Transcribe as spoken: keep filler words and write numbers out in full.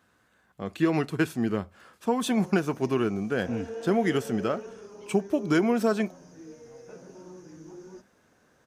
어, 기염을 토했습니다. 서울신문에서 보도를 했는데 음. 제목이 이렇습니다. 조폭 뇌물 사진